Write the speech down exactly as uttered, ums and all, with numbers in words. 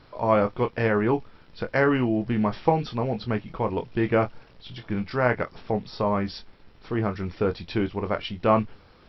I've got Arial. So Arial will be my font, and I want to make it quite a lot bigger. So just going to drag up the font size. three hundred thirty-two is what I've actually done.